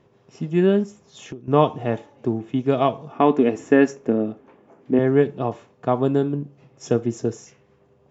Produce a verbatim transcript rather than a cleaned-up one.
citizens should not have to figure out how to access the myriad of government services